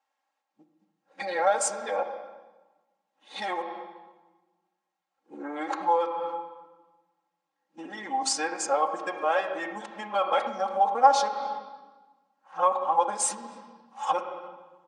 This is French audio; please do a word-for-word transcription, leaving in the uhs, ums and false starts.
안녕하세요. E você sabe demais de mim, mamãe não morre. How how does he?